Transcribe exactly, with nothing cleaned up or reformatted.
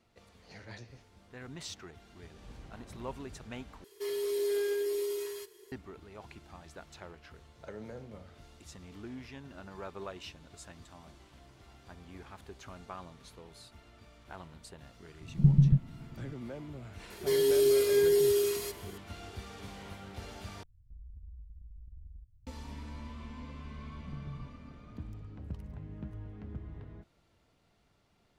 You ready? They're a mystery, really, and it's lovely to make deliberately occupies that territory. I remember. It's an illusion and a revelation at the same time, and you have to try and balance those elements in it, really, as you watch it. I remember. I remember.